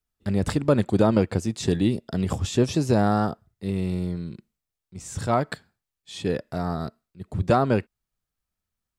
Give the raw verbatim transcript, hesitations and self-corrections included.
אני אתחיל בנקודה המרכזית שלי. אני חושב שזה היה אה, משחק שהנקודה המרכזית